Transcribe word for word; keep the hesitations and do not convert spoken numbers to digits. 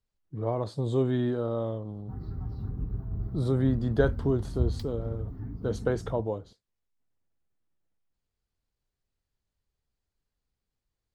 Ja, das sind so wie, ähm so wie die Deadpools des, äh der Space Cowboys.